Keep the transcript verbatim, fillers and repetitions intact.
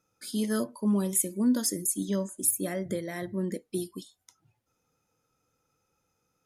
Escogido como el segundo sencillo oficial del álbum de Pee Wee.